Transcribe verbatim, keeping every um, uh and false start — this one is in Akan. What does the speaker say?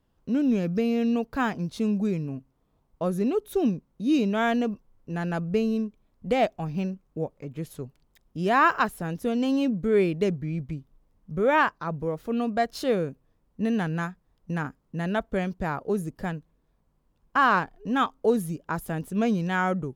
no nuabanyin no ka nkyingui no ɔze no tum yi no ara ne nanabanyin dɛ ɔhen wɔ edwo so. Ya Asante n'enyi bere dɛ biribi bra aborɔfo no bɛkyer ne nana na nana prɛmpɛ a ozi kan a na ozi Asantema nyinaa do